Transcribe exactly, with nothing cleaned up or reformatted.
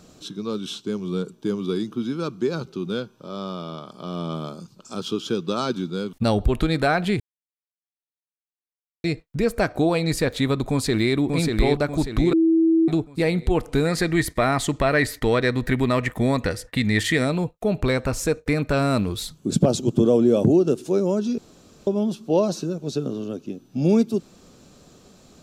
Isso que nós temos, né, temos aí, inclusive, aberto, né, a, a, a sociedade. Né. Na oportunidade, destacou a iniciativa do conselheiro, conselheiro em prol da cultura e a importância do espaço para a história do Tribunal de Contas, que neste ano completa setenta anos. O Espaço Cultural Leo Arruda foi onde tomamos posse, né, Conselheiro Joaquim? Muito